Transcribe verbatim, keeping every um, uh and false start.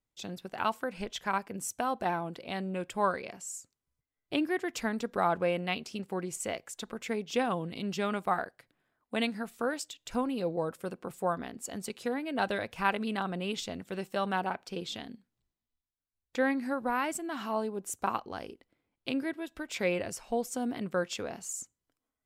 with Alfred Hitchcock in Spellbound and Notorious. Ingrid returned to Broadway in nineteen forty-six to portray Joan in Joan of Arc, winning her first Tony Award for the performance and securing another Academy nomination for the film adaptation. During her rise in the Hollywood spotlight, Ingrid was portrayed as wholesome and virtuous.